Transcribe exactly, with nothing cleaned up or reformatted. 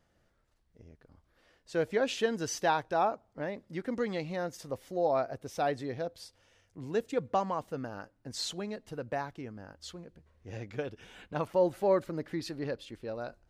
There you go. So if your shins are stacked up, right, you can bring your hands to the floor at the sides of your hips. Lift your bum off the mat and swing it to the back of your mat. Swing it. Yeah, good. Now fold forward from the crease of your hips. You feel that?